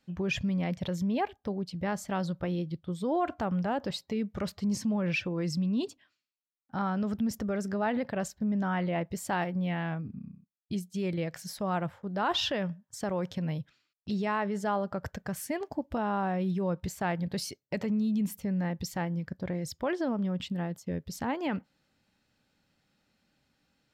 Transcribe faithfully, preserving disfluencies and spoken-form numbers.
будешь менять размер, то у тебя сразу поедет узор там, да, то есть ты просто не сможешь его изменить. А, ну вот мы с тобой разговаривали, как раз вспоминали описание изделий, аксессуаров у Даши Сорокиной, и я вязала как-то косынку по ее описанию, то есть это не единственное описание, которое я использовала, мне очень нравится ее описание.